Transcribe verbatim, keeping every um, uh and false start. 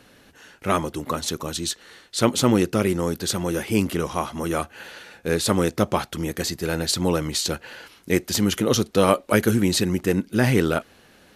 Raamatun kanssa, joka on siis sam- samoja tarinoita, samoja henkilöhahmoja, samoja tapahtumia käsitellään näissä molemmissa. Että se myöskin osoittaa aika hyvin sen, miten lähellä